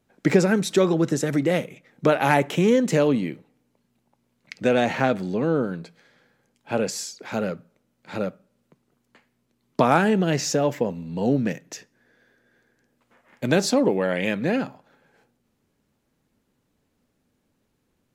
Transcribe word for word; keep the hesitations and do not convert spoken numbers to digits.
because I'm struggling with this every day. But I can tell you that I have learned how to how to how to buy myself a moment. And that's sort of where I am now.